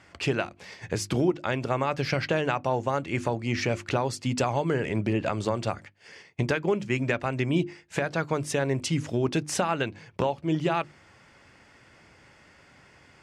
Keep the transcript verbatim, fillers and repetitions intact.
Killer. Es droht ein dramatischer Stellenabbau, warnt E V G-Chef Klaus-Dieter Hommel in Bild am Sonntag. Hintergrund: wegen der Pandemie fährt der Konzern in tiefrote Zahlen, braucht Milliarden